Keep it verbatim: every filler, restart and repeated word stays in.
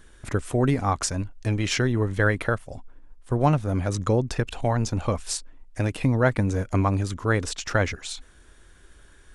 after forty oxen, and be sure you are very careful, for one of them has gold-tipped horns and hoofs, and the king reckons it among his greatest treasures.